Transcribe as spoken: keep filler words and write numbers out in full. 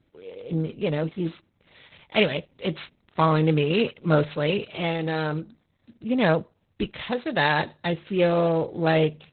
you know, he's, anyway, it's falling to me mostly. And, um, you know, because of that, I feel like